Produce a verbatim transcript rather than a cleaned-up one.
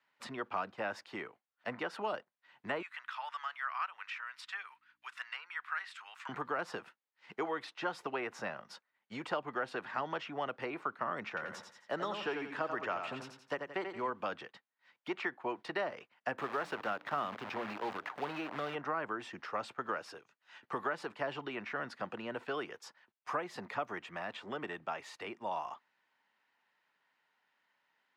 in your podcast queue. And guess what? Now you can call them on your auto insurance too with the Name Your Price tool from Progressive. It works just the way it sounds. You tell Progressive how much you want to pay for car insurance, and they'll show you coverage options that fit your budget. Get your quote today at Progressive dot com to join the over twenty-eight million drivers who trust Progressive. Progressive Casualty Insurance Company and Affiliates. Price and coverage match limited by state law.